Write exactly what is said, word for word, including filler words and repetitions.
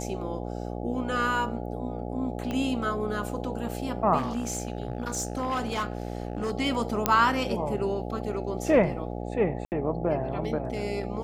una, un, un clima, una fotografia Ah, bellissima, una storia. Lo devo trovare e te oh. lo, poi te lo Sì, considero. sì, sì, va È bene, va bene. veramente